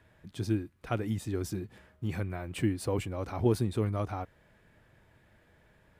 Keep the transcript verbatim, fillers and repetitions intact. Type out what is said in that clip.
就是他的意思就是你很难去搜寻到他，或者是你搜寻到他